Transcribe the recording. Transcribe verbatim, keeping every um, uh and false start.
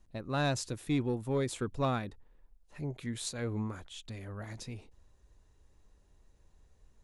At last a feeble voice replied, "Thank you so much, dear Ratty."